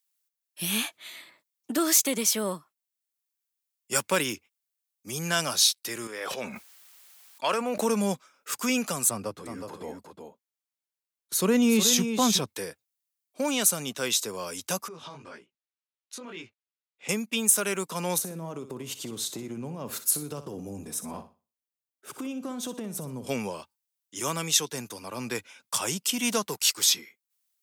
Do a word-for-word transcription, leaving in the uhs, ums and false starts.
え、どうしてでしょう。やっぱりみんなが知ってる絵本、あれもこれも福音館さんだということ。それに出版社って本屋さんに対しては委託販売、つまり返品される可能性のある取引をしているのが普通だと思うんですが、福音館書店さんの本は岩波書店と並んで買い切りだと聞くし。